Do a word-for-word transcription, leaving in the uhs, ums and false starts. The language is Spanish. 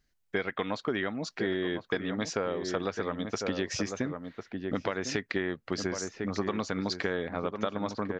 te reconozco, digamos, que reconozco, te animes digamos, a usar las herramientas que ya existen. Me parece que pues es, nosotros nos tenemos que adaptar lo más pronto